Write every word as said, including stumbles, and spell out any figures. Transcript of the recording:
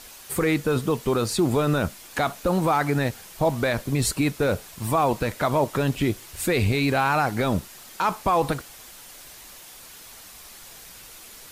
Freitas, doutora Silvana, Capitão Wagner, Roberto Mesquita, Walter Cavalcante, Ferreira Aragão. A pauta